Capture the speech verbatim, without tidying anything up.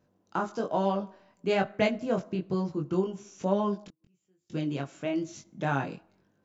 After all, there are plenty of people who don't fall to pieces when their friends die.